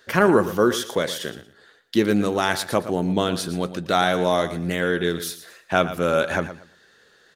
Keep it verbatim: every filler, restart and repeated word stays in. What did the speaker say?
kind of reverse question, given the last couple of months and what the dialogue and narratives have uh, have